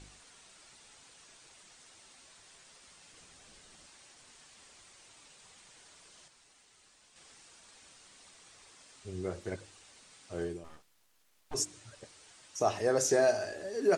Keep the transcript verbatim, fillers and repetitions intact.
بس- ايوه. صح، يا بس يا